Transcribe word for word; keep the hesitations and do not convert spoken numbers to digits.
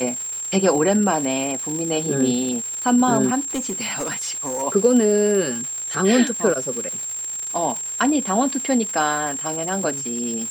예. 되게 오랜만에 음. 국민의힘이 한마음 음. 한뜻이 되어 가지고 그거는 당원 어. 투표라서 그래. 어. 아니 당원 투표니까 당연한 음. 거지.